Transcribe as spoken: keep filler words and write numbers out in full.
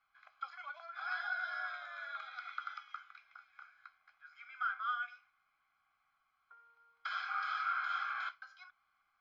Just give me my money. Just give me my money.